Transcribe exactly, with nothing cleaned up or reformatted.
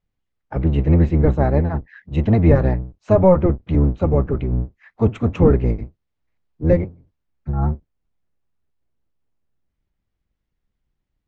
अभी जितने भी सिंगर्स आ रहे हैं ना, जितने भी आ रहे हैं सब ऑटो ट्यून, सब ऑटो ट्यून, कुछ कुछ छोड़ के। लेकिन हाँ,